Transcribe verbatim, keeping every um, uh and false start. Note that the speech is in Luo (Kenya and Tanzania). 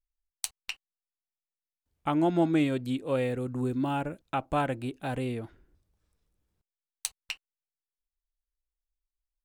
Ang'o momiyo ji ohero dwe mar apar gi ariyo